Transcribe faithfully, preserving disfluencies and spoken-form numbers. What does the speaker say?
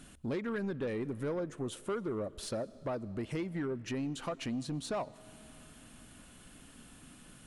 Later in the day, the village was further upset by the behavior of James Hutchings himself.